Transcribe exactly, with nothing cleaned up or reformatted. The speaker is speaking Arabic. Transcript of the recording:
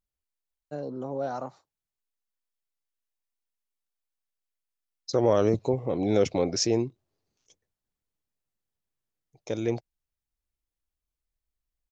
اللي هو يعرفه. السلام عليكم، عاملين يا باشمهندسين. اتكلمت